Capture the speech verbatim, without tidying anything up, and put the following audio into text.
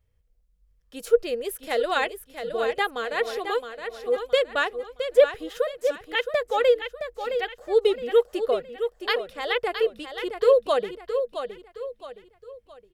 কিছু টেনিস খেলোয়াড় বলটা মারার সময় প্রত্যেকবার যে ভীষণ চিৎকারটা করেন সেটা খুবই বিরক্তিকর আর খেলাটাকে বিক্ষিপ্তও করে।